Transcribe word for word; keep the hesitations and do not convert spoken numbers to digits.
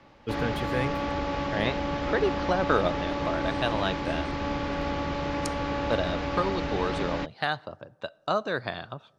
Don't you think? Right? Pretty clever on their part. I kind of like that. But uh, pro liqueurs are only half of it. The other half